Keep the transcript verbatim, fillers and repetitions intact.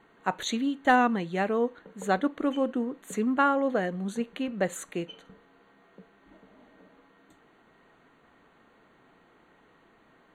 a přivítáme jaro za doprovodu cymbálové muziky Beskyd.